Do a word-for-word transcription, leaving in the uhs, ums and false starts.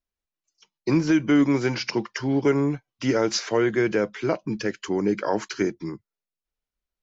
Inselbögen sind Strukturen, die als Folge der Plattentektonik auftreten.